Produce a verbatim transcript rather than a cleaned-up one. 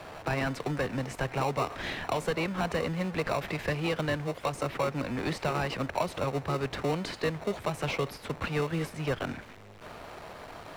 Bayerns Umweltminister Glauber. Außerdem hat er im Hinblick auf die verheerenden Hochwasserfolgen in Österreich und Osteuropa betont, den Hochwasserschutz zu priorisieren.